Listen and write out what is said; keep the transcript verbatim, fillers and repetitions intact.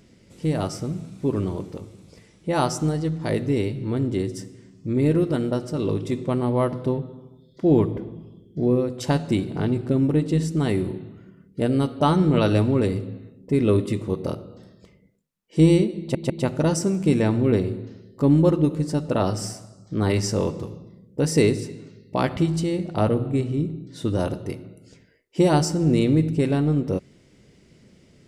हे आसन पूर्ण होतं. या आसनाचे फायदे म्हणजेच मेरुदंडाचा लवचिकपणा वाढतो, पोट व छाती आणि कमरेचे स्नायू यांना ताण मिळाल्यामुळे ते लवचिक होतात. हे चक्रासन केल्यामुळे कंबरदुखीचा त्रास नाहीसा होतो. तसेच पाठीचे आरोग्यही सुधारते. हे आसन नियमित केल्यानंतर